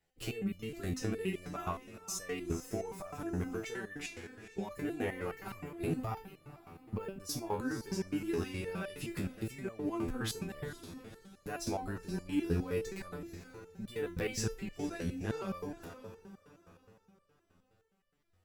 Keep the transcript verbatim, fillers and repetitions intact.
can be deeply intimidating about, you know, say, the four or five hundred member church. Walking in there, you're like, I don't know anybody. But the small group is immediately, uh, if you can, if you know one person there, that small group is immediately a way to kind of get a base of people that you know